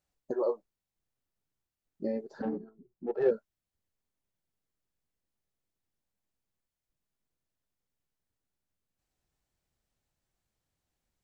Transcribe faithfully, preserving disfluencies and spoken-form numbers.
حلو قوي. يعني بتخلي مبهرة.